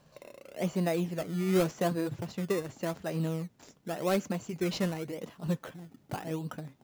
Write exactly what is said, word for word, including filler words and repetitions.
as in like if like you yourself you frustrated yourself like you know like why is my situation like that I wanna cry but I won't cry